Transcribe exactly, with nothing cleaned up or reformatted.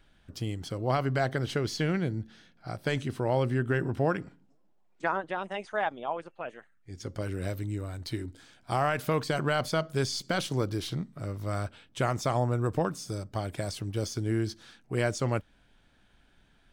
team. So we'll have you back on the show soon, and uh, thank you for all of your great reporting. John, John, thanks for having me. Always a pleasure. It's a pleasure having you on, too. All right, folks, that wraps up this special edition of uh, John Solomon Reports, the podcast from Just the News. We had so much